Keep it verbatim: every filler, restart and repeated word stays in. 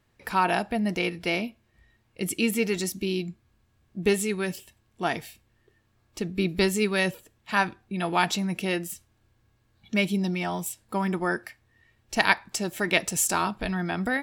caught up in the day-to-day. It's easy to just be busy with life, to be busy with have, you know, watching the kids, making the meals, going to work, to act, to forget to stop and remember.